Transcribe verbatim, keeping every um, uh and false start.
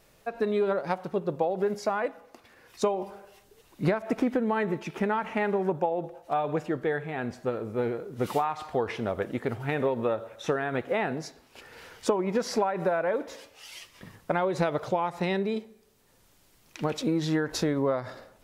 Then you have to put the bulb inside. So you have to keep in mind that you cannot handle the bulb uh, with your bare hands, the, the, the glass portion of it. You can handle the ceramic ends. So you just slide that out. And I always have a cloth handy. Much easier to uh,